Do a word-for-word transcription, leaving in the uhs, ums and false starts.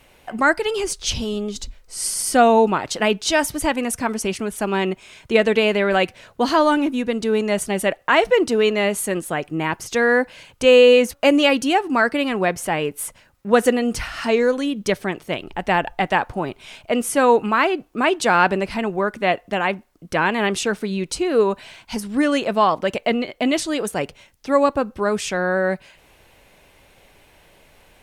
Marketing has changed so much. And I just was having this conversation with someone the other day. They were like, well, how long have you been doing this? And I said, I've been doing this since like Napster days. And the idea of marketing on websites was an entirely different thing at that at that point. And so my my job and the kind of work that that I've done, and I'm sure for you too, has really evolved. Like in, initially it was like throw up a brochure,